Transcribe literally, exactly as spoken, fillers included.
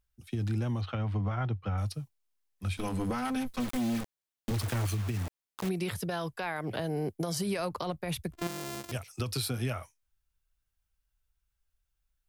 via dilemma's ga je over waarden praten. En als je dan over waarden hebt, dan kun je met elkaar verbinden. Kom je dichter bij elkaar en dan zie je ook alle perspectieven. Ja, dat is, uh, ja.